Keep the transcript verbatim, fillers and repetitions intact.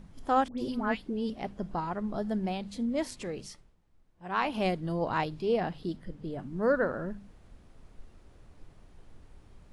thought he might be at the bottom of the mansion mysteries, but I had no idea he could be a murderer.